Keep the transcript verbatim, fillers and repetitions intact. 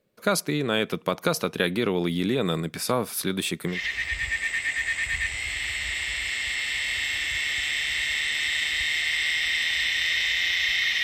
подкаст, и на этот подкаст отреагировала Елена, написав следующий комментарий.